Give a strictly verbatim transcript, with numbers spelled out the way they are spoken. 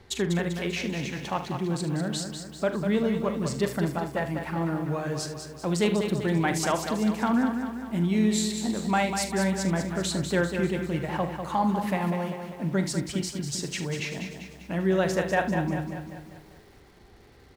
administered medication as you're taught to do as a nurse, but really what was different about that encounter was I was able to bring myself to the encounter and use kind of my experience and my person therapeutically to help calm the family and bring some peace to the situation. And I realized at that moment